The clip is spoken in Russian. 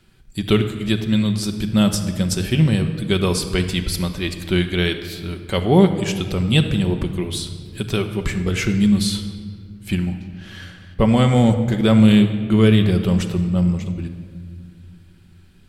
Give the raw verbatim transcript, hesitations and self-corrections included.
И только где-то минут за пятнадцать до конца фильма я догадался пойти и посмотреть, кто играет кого, и что там нет Пенелопы Круз. Это, в общем, большой минус фильму. По-моему, когда мы говорили о том, что нам нужно будет